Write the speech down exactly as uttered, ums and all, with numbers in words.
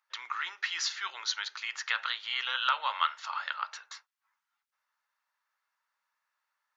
dem Greenpeace-Führungsmitglied Gabriele Lauermann verheiratet.